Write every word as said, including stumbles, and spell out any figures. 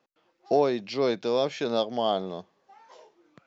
ой джой ты вообще нормально